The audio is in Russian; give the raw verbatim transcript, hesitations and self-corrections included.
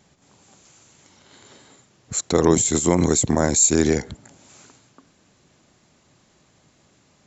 второй сезон восьмая серия